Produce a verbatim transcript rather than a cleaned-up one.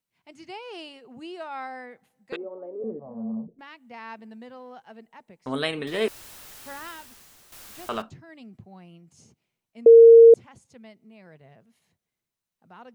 And today we are smack dab in the middle of an epic story, perhaps just a turning point in the Testament narrative about a